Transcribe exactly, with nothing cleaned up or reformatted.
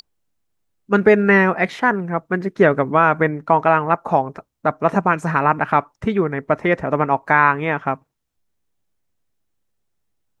มันเป็นแนวแอคชั่นครับมันจะเกี่ยวกับว่าเป็นกองกำลังรับของแบบรัฐบาลสหรัฐนะครับที่อยู่ในประเทศแถวตะวันออกกลางเนี่ยครับ